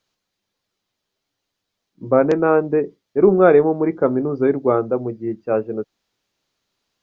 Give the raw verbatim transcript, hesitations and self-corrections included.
Mbanenande yari umwarimu muri Kaminuza y'u Rwanda mu gihe cya Jenoside.